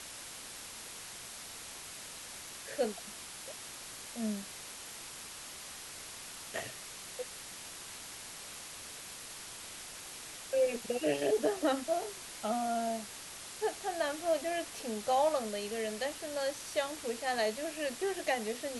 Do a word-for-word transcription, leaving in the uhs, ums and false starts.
可能，嗯。对的，是的，哎，她她男朋友就是挺高冷的一个人，但是呢，相处下来就是就是感觉是你